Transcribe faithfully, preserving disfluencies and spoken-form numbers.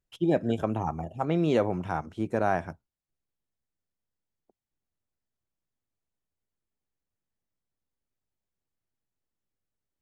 พี่แบบมีคำถามไหมถ้าไม่มีเดี๋ยวผมถามพี่ก็ได้ครับ